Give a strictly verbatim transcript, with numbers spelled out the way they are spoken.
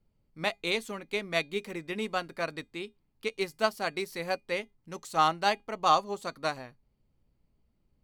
ਮੈਂ ਇਹ ਸੁਣ ਕੇ ਮੈਗੀ ਖ਼ਰੀਦਣੀ ਬੰਦ ਕਰ ਦਿੱਤੀ ਕਿ ਇਸਦਾ ਸਾਡੀ ਸਿਹਤ 'ਤੇ ਨੁਕਸਾਨਦਾਇਕ ਪ੍ਰਭਾਵ ਹੋ ਸਕਦਾ ਹੈ।